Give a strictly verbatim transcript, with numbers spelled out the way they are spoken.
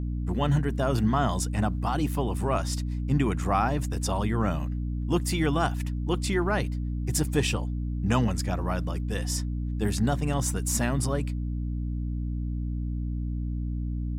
one hundred thousand miles and a body full of rust into a drive that's all your own. Look to your left. Look to your right. It's official. No one's got a ride like this. There's nothing else that sounds like